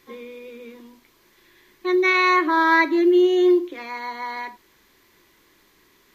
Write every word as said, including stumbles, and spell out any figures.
Ne hagyj minket,